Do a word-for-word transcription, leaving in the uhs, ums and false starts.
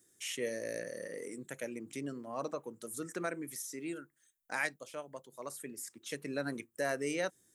مش آه، انت كلمتني النهارده كنت فضلت مرمي في السرير قاعد بشخبط وخلاص في السكتشات اللي انا جبتها ديت.